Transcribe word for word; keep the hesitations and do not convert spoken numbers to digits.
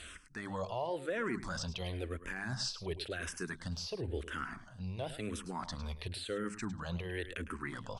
They were all very pleasant during the repast, which lasted a considerable time, and nothing was wanting that could serve to render it agreeable.